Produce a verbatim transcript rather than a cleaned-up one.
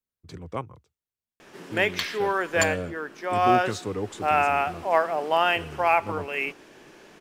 till något annat. Make sure that your jaws uh, are aligned properly.